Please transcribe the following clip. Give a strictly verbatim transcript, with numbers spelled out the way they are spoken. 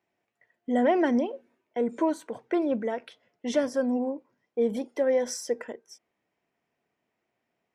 La même année, elle pose pour Penny Black, Jason Wu et Victoria's Secret.